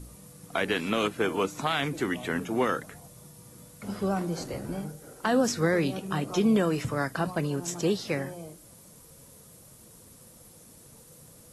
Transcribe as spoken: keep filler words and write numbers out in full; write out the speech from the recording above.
I didn't know if it was time to return to work. I was worried. I didn't know if our company would stay here.